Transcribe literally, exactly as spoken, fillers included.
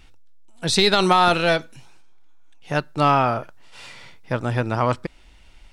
síðan var hérna hérna hérna hafa